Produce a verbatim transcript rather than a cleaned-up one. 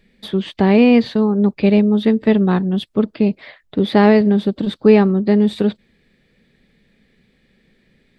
asusta eso, no queremos enfermarnos porque tú sabes, nosotros cuidamos de nuestros